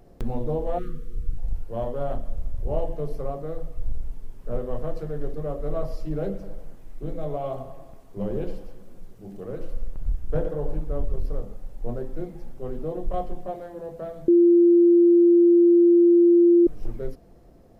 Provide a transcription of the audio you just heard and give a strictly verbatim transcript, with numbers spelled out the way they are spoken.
Moldova va avea o autostradă care va face legătura de la Siret până la Ploiești, București, pe profil de autostradă, conectând coridorul patru pan-european, județ